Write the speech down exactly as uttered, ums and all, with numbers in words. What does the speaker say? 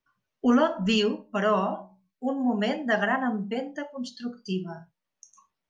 Olot viu, però, un moment de gran empenta constructiva.